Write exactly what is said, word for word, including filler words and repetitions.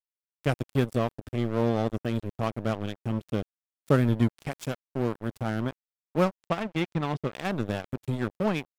got the kids off the payroll, all the things we talk about when it comes to starting to do catch-up for retirement. Well, five gig can also add to that. But to your point,